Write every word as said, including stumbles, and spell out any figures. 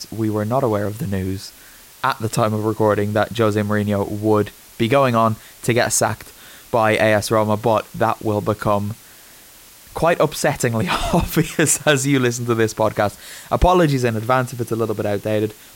we were not aware of the news at the time of recording that Jose Mourinho would be going on to get sacked by A S Roma, but that will become quite upsettingly obvious as you listen to this podcast. Apologies in advance if it's a little bit outdated,